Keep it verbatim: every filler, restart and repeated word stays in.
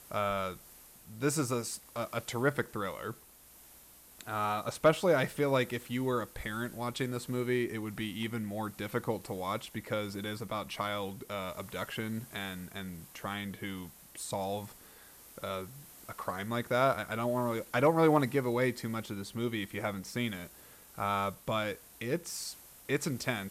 Uh, this is a, a, a terrific thriller. Uh, especially, I feel like if you were a parent watching this movie, it would be even more difficult to watch because it is about child uh, abduction and, and trying to solve uh, a crime like that. I, I don't want really, I don't really want to give away too much of this movie if you haven't seen it, uh, but it's it's intense.